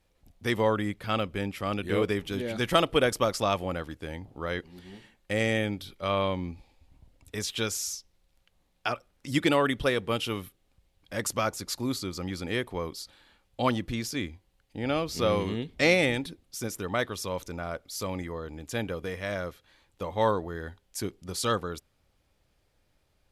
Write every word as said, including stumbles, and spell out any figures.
they've already kind of been trying to do yep. it. They've just yeah. they're trying to put Xbox Live on everything, right? Mm-hmm. And um, it's just I, you can already play a bunch of Xbox exclusives. I'm using air quotes on your P C. You know, so mm-hmm. and since they're Microsoft and not Sony or Nintendo, they have the hardware to the servers.